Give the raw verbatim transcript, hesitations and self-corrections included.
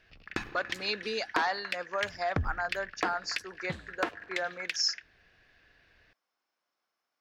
But maybe I'll never have another chance to get to the pyramids.